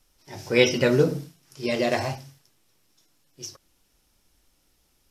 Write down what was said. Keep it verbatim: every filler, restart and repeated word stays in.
आपको H W दिया जा रहा है।